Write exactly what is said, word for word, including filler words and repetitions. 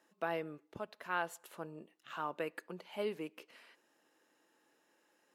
beim Podcast von Habeck und Hellwig.